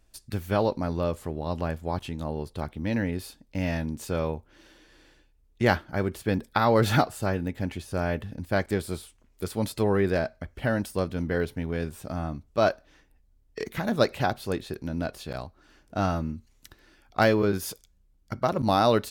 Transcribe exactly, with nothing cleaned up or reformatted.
developed my love for wildlife watching all those documentaries. And so, yeah, I would spend hours outside in the countryside. In fact, there's this, this one story that my parents love to embarrass me with, um, but it kind of like encapsulates it in a nutshell. Um, I was about a mile or